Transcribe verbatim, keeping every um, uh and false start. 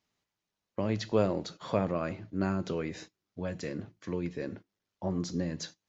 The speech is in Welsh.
Rhaid gweld chwarae nad oedd wedyn flwyddyn, ond nid.